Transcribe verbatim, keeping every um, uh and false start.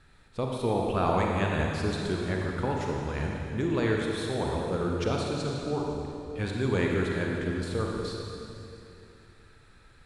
Subsoil plowing annexes to agricultural land new layers of soil that are just as important as new acres added to the surface.